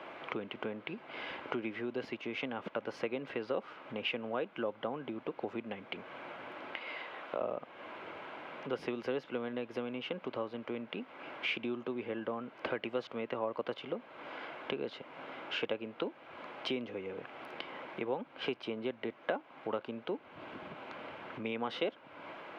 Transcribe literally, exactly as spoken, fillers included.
twenty twenty to review the situation after the second phase of nationwide lockdown due to COVID nineteen. Uh, the Civil Service Preliminary Examination twenty twenty scheduled to be held on thirty-first May তে হওয়ার কথা ছিল, ঠিক আছে, সেটা কিন্তু change হয়ে যাবে এবং সেই চেঞ্জের ডেটটা ওরা কিন্তু মে মাসের